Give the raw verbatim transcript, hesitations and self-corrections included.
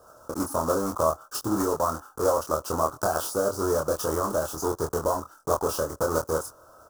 Itt van velünk a stúdióban a javaslatcsomag társszerzője, Becsei András, az o té pé Bank lakossági területért